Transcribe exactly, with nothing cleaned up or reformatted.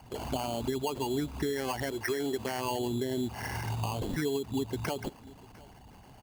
Uh, there was a leak there I had to drain the barrel and then uh, seal it with the tuck